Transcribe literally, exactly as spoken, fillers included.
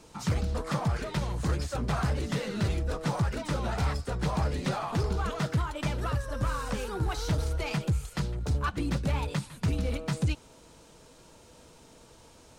Drink Bacardi, drink somebody, then leave the party till the after party, y'all. You rock the party that rocks the body. So what's your status? I be the baddest, be the hit the city.